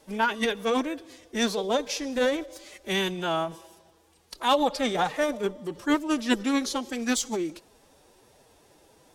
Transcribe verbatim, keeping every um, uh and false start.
not yet voted, is Election Day. And uh, I will tell you, I had the, the privilege of doing something this week